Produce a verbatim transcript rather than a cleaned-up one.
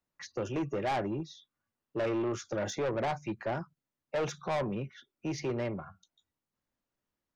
textos literaris, la il·lustració gràfica, els còmics i cinema.